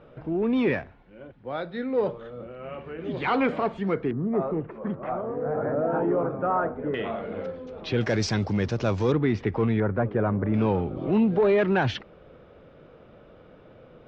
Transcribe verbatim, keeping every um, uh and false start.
Cu unirea. Ba deloc. Ia lăsați-mă pe mine să explic. Iordache. Cel care s-a încumetat la vorbă este conul Iordache Lambrinou, un boiernaș